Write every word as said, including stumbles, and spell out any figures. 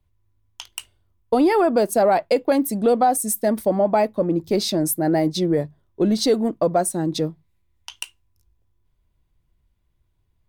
Onye webatara ekwentị Global System for Mobile Communications na Nigeria? Olusegun Obasanjo.